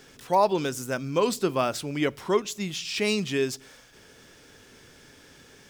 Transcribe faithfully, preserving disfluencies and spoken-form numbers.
The problem is, is that most of us, when we approach these changes,